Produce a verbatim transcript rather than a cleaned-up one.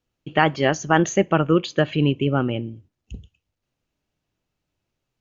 Els habitatges van ser perduts definitivament.